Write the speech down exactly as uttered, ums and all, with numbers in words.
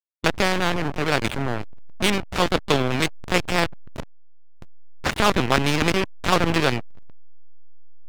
แล้วแก้หน้าเนี่ยมันใช้เวลากี่ชั่วโมงนี่เข้าสตูไม่ใช่แค่เข้าถึงวันนี้ไม่ได้เข้าทั้งเดือน